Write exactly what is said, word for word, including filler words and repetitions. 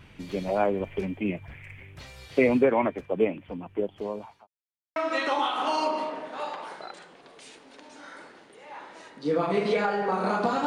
il generale della Fiorentina, e un Verona che sta bene, insomma, ha perso la... Llévame ya al Marrapán.